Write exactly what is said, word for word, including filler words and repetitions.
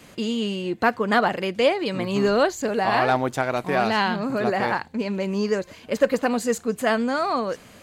y Paco Navarrete, bienvenidos, hola. Hola, muchas gracias. Hola, hola, bienvenidos. Esto que estamos escuchando